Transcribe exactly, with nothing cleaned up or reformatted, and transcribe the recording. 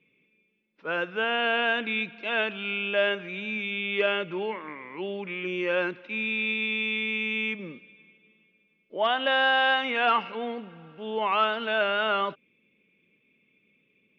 فَذَلِكَ الَّذِي يَدُعُّ الْيَتِيمَ وَلَا يَحُضُّ عَلَىٰ